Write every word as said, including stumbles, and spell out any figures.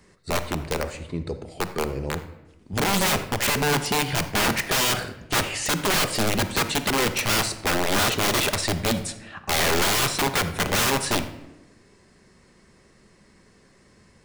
Zatím teda všichni to pochopili, no. V různých učebnicích a poučkách těch situací někdy přečiteluje čas používáš někdyž asi víc, ale já jsem to v rámci